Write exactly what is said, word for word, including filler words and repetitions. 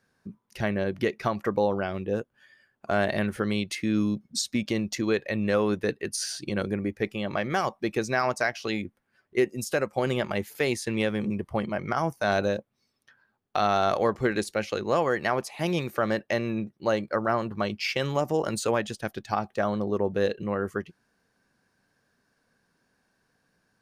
kind of get comfortable around it. Uh, and for me to speak into it and know that it's, you know, going to be picking at my mouth, because now it's actually, it instead of pointing at my face and me having to point my mouth at it, uh, or put it especially lower, now it's hanging from it and like around my chin level. And so I just have to talk down a little bit in order for it to